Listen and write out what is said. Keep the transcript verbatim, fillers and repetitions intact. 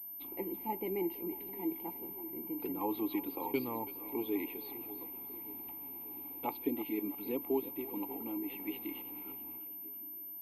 Es ist halt der Mensch und keine Klasse. Genau so sieht es aus. Genau, so sehe ich es. Das finde ich eben sehr positiv und auch unheimlich wichtig.